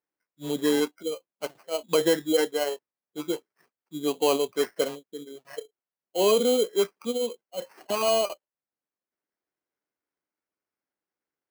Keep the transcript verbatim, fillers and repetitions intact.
मुझे एक अच्छा बजट दिया जाए, ठीक है, चीज़ों को एलोकेट करने के लिए, और एक अच्छा